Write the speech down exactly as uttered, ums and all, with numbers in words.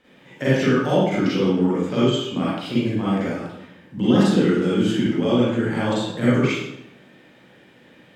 At your altars, O Lord of hosts, my King and my God, blessed are those who dwell in your house ever